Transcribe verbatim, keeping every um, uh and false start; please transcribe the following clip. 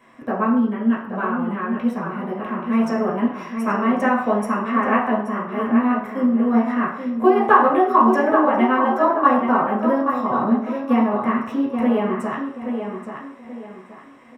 แต่ว่ามีน้ำหนักเบานะคะที่สำคัญเลยก็ทำให้จรวดนั้นสามารถจะขนสัมภาระต่างๆได้มากขึ้นด้วยค่ะคุยกันต่อกับเรื่องของจรวดนะคะแล้วก็ไปต่อกันเรื่องของยานอวกาศที่เตรียมจะ